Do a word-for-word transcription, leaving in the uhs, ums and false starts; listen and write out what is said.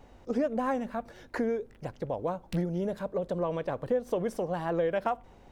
เลือกได้นะครับคืออยากจะบอกว่าวิวนี้นะครับเราจำลองมาจากประเทศสวิตเซอร์แลนด์เลยนะครับ